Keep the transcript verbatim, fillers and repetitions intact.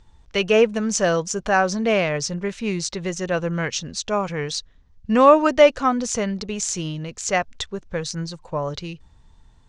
They gave themselves a thousand airs, and refused to visit other merchants' daughters, nor would they condescend to be seen except with persons of quality.